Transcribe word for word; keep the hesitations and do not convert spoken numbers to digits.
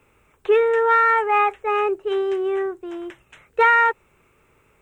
Q R S N T U V